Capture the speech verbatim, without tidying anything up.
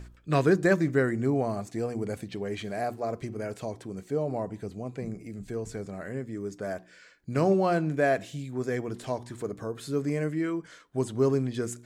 No, there's definitely very nuanced dealing with that situation, as a lot of people that I talked to in the film are, because one thing even Phil says in our interview is that no one that he was able to talk to for the purposes of the interview was willing to just